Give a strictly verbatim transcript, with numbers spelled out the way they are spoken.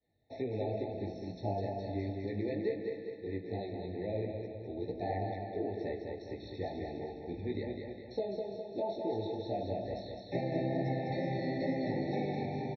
I feel like it was entirely up to you when you end it, whether you're playing on your own, or with a band, or take six jamming with video. So, last chorus will sound like this.